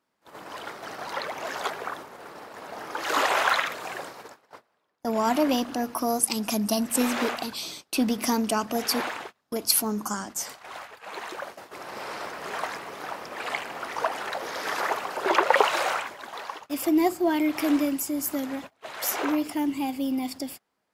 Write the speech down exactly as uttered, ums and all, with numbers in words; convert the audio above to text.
The water vapor cools and condenses to become droplets which form clouds. If enough water condenses, the drops become heavy enough to fall.